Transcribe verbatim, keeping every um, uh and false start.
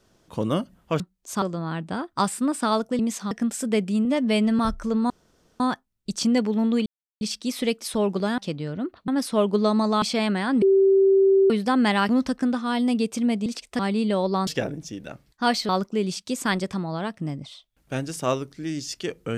konu. Hoş. Sağlıklarda aslında sağlıklı ilmi sıkıntısı dediğinde benim aklıma içinde bulunduğu ilişkiyi sürekli sorgulayan ediyorum. Ve sorgulamalar yaşayamayan bir o yüzden merak bunu takıntı haline getirmediği ilişki haliyle olan. Hoş geldin Çiğdem. Sağlıklı ilişki sence tam olarak nedir? Bence sağlıklı ilişki